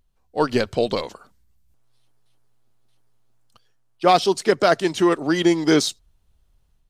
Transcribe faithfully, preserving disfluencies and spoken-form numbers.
or get pulled over. Josh, let's get back into it, reading this